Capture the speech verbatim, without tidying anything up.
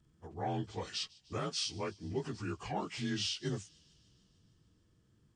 A wrong place. That's like looking for your car keys in a...